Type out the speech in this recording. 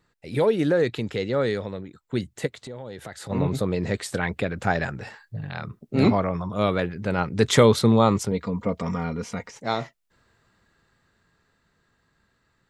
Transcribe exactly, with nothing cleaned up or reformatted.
Jag gillar ju Kincaid, jag är ju honom skithögt. Jag har ju faktiskt honom mm. som min högst rankade tight end. Mm. Jag har honom över den här, The Chosen One som vi kommer att prata om här alldeles strax. Ja.